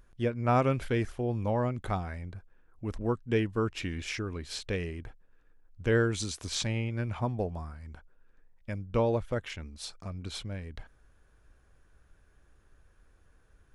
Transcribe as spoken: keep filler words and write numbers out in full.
yet not unfaithful nor unkind, with workday virtues surely stayed. Theirs is the sane and humble mind, and dull affections undismayed.